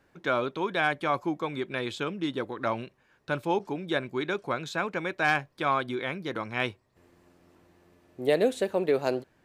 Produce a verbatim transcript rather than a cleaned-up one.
hỗ trợ tối đa cho khu công nghiệp này sớm đi vào hoạt động. Thành phố cũng dành quỹ đất khoảng sáu trăm héc ta cho dự án giai đoạn hai. Nhà nước sẽ không điều hành